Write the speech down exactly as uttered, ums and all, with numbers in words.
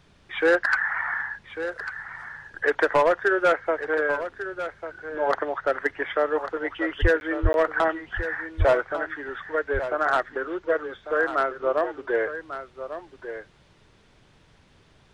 میشه اتفاقاتی رو در سطح نقاط مختلف کشور رخ داده که یکی از این نقاط هم شهرستان فیروزکوه و دهستان هفت‌رود و روستای مزداران بوده.